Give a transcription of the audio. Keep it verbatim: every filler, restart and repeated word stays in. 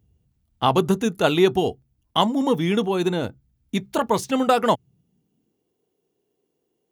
അബദ്ധത്തിൽ തള്ളിയപ്പോ അമ്മൂമ്മ വീണുപോയതിന് ഇത്ര പ്രശ്നമുണ്ടാക്കണോ?